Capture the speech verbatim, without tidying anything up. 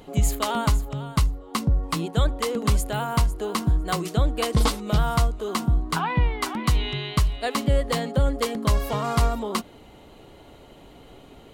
this far. He don't tell we start, oh. Now we don't get him out, oh. Every day then don't they confirm, oh.